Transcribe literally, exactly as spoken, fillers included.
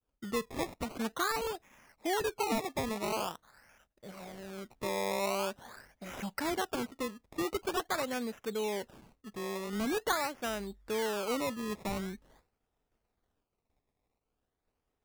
で、確か初回放り込まれたのが、えーっと、初回だったらちょっと記憶違ったらなんですけど、えっと、浪川さんとオノディさん